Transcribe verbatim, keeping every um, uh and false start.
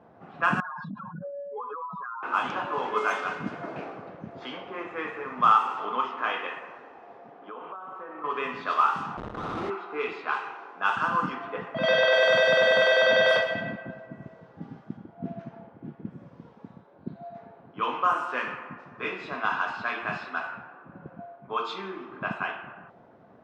北橋のご乗車ありがとうございます。新京成線はお乗り換えです。よんばん線の電車は各駅停車中野行きです。よんばん線電車が発車いたします。ご注意ください。